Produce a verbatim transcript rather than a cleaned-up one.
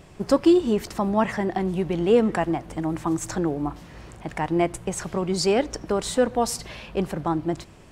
Tokkie heeft vanmorgen een jubileumkarnet in ontvangst genomen. Het karnet is geproduceerd door Surpost in verband met